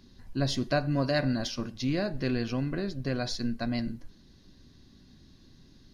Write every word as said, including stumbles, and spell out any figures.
La ciutat moderna sorgia de les ombres de l'assentament.